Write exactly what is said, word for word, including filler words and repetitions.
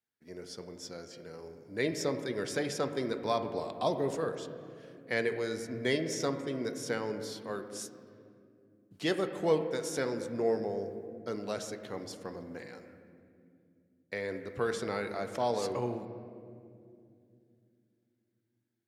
you know, someone says, you know, name something or say something that blah, blah, blah. I'll go first. And it was name something that sounds, or give a quote that sounds normal unless it comes from a man. And the person I, I follow... So